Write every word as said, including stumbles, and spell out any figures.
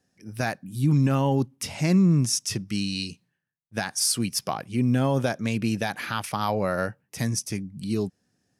that you know tends to be that sweet spot. You know that maybe that half hour tends to yield